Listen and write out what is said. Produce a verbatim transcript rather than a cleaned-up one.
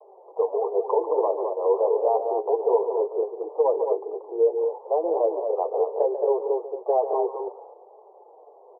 K tomu, že konzervatívne organizácie po celom svete spisovali petície, naniehali sa na predstaviteľov členských štátov